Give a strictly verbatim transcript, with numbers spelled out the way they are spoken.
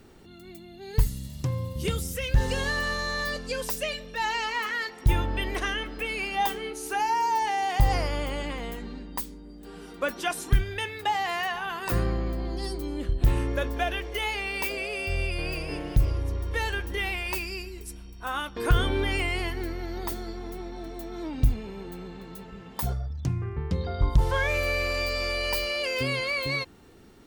You seem good, you seem bad, you've been happy and sad. But just remember that better days, better days are coming. Free.